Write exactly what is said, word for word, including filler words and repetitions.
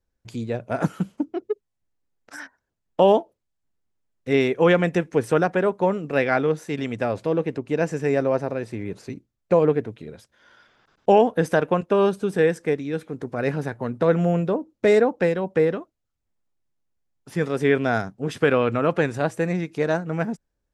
Quilla. O, eh, obviamente, pues sola, pero con regalos ilimitados. Todo lo que tú quieras, ese día lo vas a recibir, ¿sí? Todo lo que tú quieras. O estar con todos tus seres queridos, con tu pareja, o sea, con todo el mundo, pero, pero, pero, sin recibir nada. Uy, pero no lo pensaste ni siquiera, no me dejas.